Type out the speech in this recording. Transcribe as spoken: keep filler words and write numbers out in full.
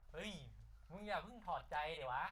เฮ้ยมึงอย่าเพิ่งถอดใจเดี๋ยววะ